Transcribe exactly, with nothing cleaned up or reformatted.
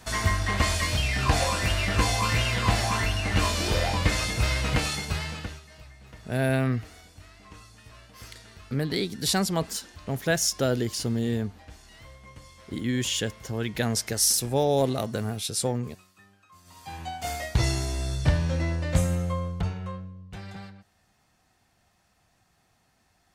Uh, men det, det känns som att de flesta liksom i, i U tjugoett har varit ganska svala den här säsongen.